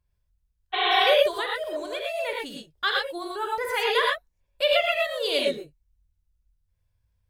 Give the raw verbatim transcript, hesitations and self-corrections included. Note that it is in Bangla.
আরে তোমার কি মনে নেই নাকি আমি কোন রংটা চাইলাম? এটা কেন নিয়ে এলে?